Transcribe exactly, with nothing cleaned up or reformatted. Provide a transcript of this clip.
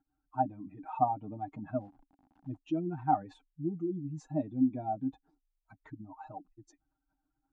I don't hit harder than I can help, and if Jonah Harris would leave his head unguarded, I could not help hitting.